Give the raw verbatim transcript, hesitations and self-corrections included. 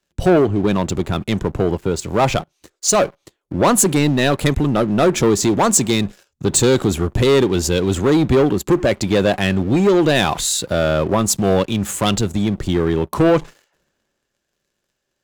Paul, who went on to become Emperor Paul the First of Russia. So, once again, now Kempler, no, no choice here. Once again, the Turk was repaired, it was uh, it was rebuilt, it was put back together, and wheeled out uh, once more in front of the imperial court.